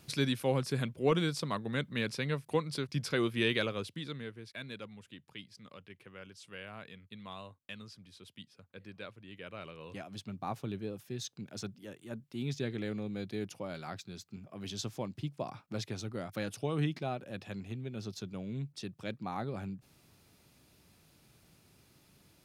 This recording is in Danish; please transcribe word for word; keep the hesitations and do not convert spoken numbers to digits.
lidt i forhold til, at han bruger det lidt som argument, men jeg tænker, at grunden til, at de tre ud af fire ikke allerede spiser mere fisk, er netop måske prisen, og det kan være lidt sværere end, end meget andet, som de så spiser. At det er derfor, de ikke er der allerede. Ja, og hvis man bare får leveret fisken, altså jeg, jeg, det eneste, jeg kan lave noget med, det tror jeg er laks næsten. Og hvis jeg så får en pikvar, hvad skal jeg så gøre? For jeg tror jo helt klart, at han henvender sig til nogen, til et bredt marked, og han